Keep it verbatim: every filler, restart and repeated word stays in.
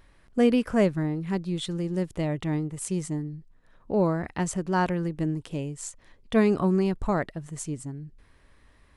Lady Clavering had usually lived there during the season, or, as had latterly been the case, during only a part of the season.